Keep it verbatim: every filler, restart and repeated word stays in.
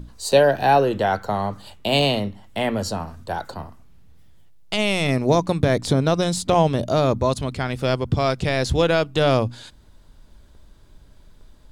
sarah alley dot com, and amazon dot com. And welcome back to another installment of Baltimore County Forever Podcast. What up, though?